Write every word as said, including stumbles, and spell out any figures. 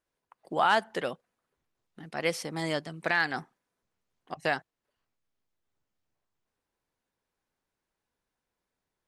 Cuatro, me parece medio temprano. O sea,